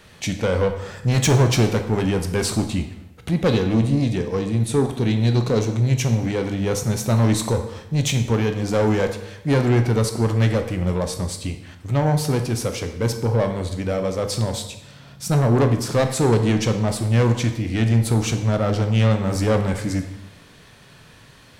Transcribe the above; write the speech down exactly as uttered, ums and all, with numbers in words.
určitého, niečoho, čo je tak povediac bez chuti. V prípade ľudí ide o jedincov, ktorí nedokážu k ničomu vyjadriť jasné stanovisko, ničím poriadne zaujať, vyjadruje teda skôr negatívne vlastnosti. V novom svete sa však bezpohlavnosť vydáva za cnosť. Snaha urobiť z chlapcov a dievčat masu neurčitých jedincov však naráža nielen na zjavné fyzické